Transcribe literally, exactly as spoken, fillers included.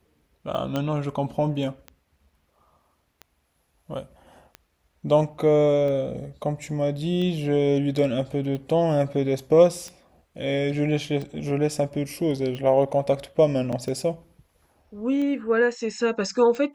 Bah, maintenant, je comprends bien. Ouais. Donc, euh, comme tu m'as dit, je lui donne un peu de temps, un peu d'espace, et je laisse, je laisse un peu de choses, et je la recontacte pas maintenant, c'est ça? Oui, voilà, c'est ça. Parce qu'en fait,